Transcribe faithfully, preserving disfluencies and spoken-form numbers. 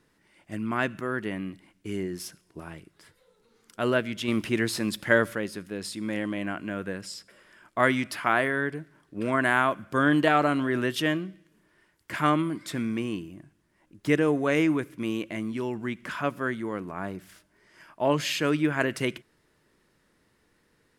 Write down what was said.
and my burden is light. I love Eugene Peterson's paraphrase of this. You may or may not know this. Are you tired, worn out, burned out on religion? Come to me. Get away with me and you'll recover your life. I'll show you how to take